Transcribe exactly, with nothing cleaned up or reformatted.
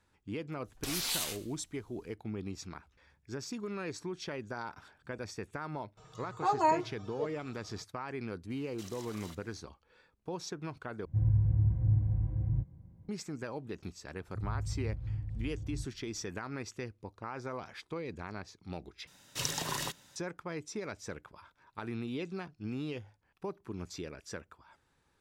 jedna od priča o uspjehu ekumenizma. Zasigurno je slučaj da, kada ste tamo, lako se steče dojam da se stvari ne odvijaju dovoljno brzo. Posebno kada... Mislim da je obljetnica reformacije dvije tisuće sedamnaeste. pokazala što je danas moguće. Crkva je cijela crkva, ali nijedna nije potpuno cijela crkva.